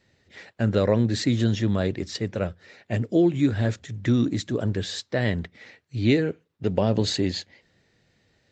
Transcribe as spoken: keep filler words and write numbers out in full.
and the wrong decisions you made, et cetera. And all you have to do is to understand. Here the Bible says,